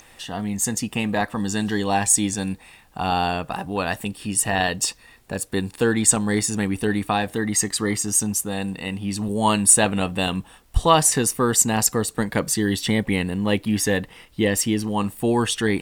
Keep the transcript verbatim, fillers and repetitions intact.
I mean, since he came back from his injury last season, uh, what I think he's had, that's been thirty-some races, maybe thirty-five, thirty-six races since then, and he's won seven of them, plus his first NASCAR Sprint Cup Series champion. And like you said, yes, he has won four straight